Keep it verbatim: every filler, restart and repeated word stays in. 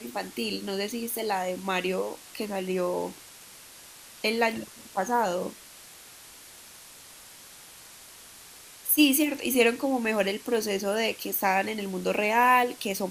infantil, no sé si viste la de Mario que salió el año pasado. Sí, cierto, hicieron como mejor el proceso de que estaban en el mundo real, que son